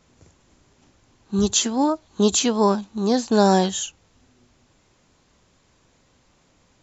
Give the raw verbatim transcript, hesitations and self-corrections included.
ничего ничего не знаешь